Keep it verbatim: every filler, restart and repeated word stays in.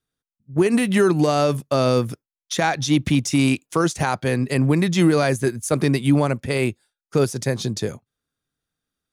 when did your love of ChatGPT first happen? And when did you realize that it's something that you want to pay close attention to?